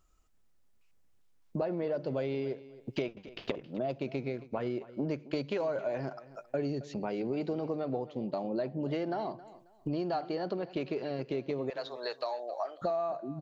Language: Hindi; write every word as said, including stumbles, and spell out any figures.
भाई मेरा तो भाई के, के मैं के के के भाई देख के के और अ, अरिजीत सिंह भाई, वही दोनों को मैं बहुत सुनता हूँ। लाइक मुझे ना नींद आती है ना तो मैं के के अ, के के वगैरह सुन लेता हूँ। उनका